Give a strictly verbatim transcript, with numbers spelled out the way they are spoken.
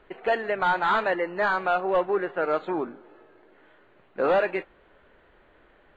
يتكلم عن عمل النعمة هو بولس الرسول، لدرجة